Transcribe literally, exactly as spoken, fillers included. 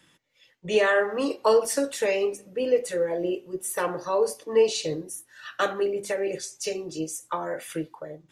The Army also trains bilaterally with some host nations, and military exchanges are frequent.